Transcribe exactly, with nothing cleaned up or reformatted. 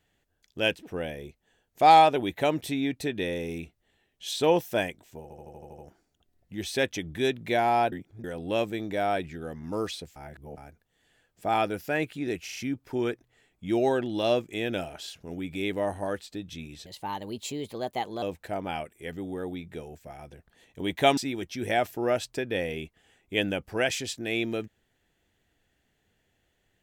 Let's pray. Father, we come to you today so thankful. You're such a good God. You're a loving God. You're a merciful God. Father, thank you that you put your love in us when we gave our hearts to Jesus. Yes, Father, we choose to let that love come out everywhere we go, Father. And we come to see what you have for us today in the precious name of